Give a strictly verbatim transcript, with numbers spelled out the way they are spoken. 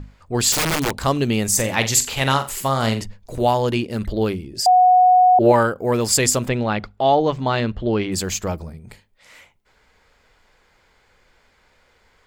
where someone will come to me and say, I just cannot find quality employees. Or or they'll say something like, all of my employees are struggling.